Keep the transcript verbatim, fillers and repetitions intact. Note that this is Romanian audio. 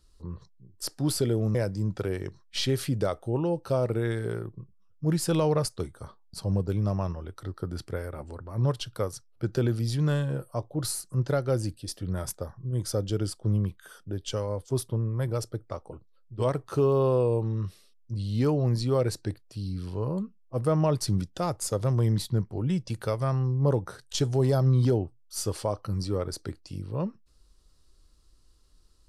spusele uneia dintre șefii de acolo care murise Laura Stoica sau Mădălina Manole, cred că despre aia era vorba. În orice caz, pe televiziune a curs întreaga zi chestiunea asta. Nu exagerez cu nimic. Deci a fost un mega spectacol. Doar că eu în ziua respectivă aveam alți invitați, aveam o emisiune politică, aveam, mă rog, ce voiam eu să fac în ziua respectivă.